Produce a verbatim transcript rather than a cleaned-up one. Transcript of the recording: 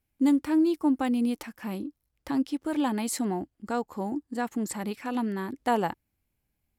नोंथांनि कम्पानिनि थाखाय थांखिफोर लानाय समाव गावखौ जाफुंसारै खालामना दाला।